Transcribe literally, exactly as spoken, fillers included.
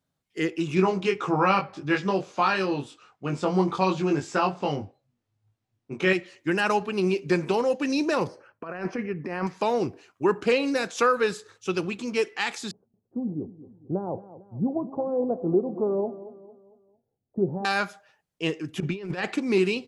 It, it, you don't get corrupt. There's no files when someone calls you in a cell phone. Okay? You're not opening it. Then don't open emails, but answer your damn phone. We're paying that service so that we can get access to you. Now, you were crying like a little girl to have, to be in that committee